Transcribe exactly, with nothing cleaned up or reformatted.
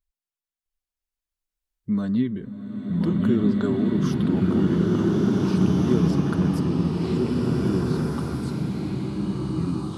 На небе только и разговоров, что о море, что я закатил, я закатил.